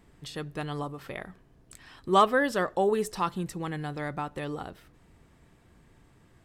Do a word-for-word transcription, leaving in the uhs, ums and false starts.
than a love affair. Lovers are always talking to one another about their love.